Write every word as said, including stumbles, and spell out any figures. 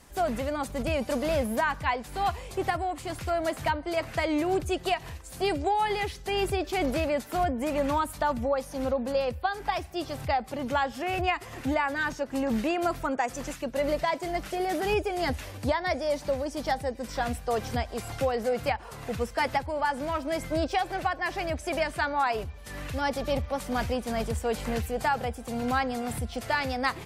пятьсот девяносто девять рублей за кольцо. Итого общая стоимость комплекта лютики всего лишь тысяча девятьсот девяносто восемь рублей. Фантастическое предложение для наших любимых, фантастически привлекательных телезрительниц. Я надеюсь, что вы сейчас этот шанс точно используете. Упускать такую возможность нечестно по отношению к себе самой. Ну а теперь посмотрите на эти сочные цвета, обратите внимание на сочетание, на